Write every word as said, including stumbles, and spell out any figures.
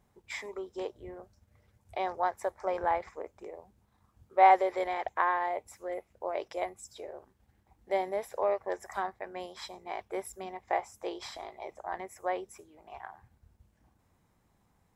who truly get you and want to play life with you, rather than at odds with or against you, then this oracle is a confirmation that this manifestation is on its way to you now.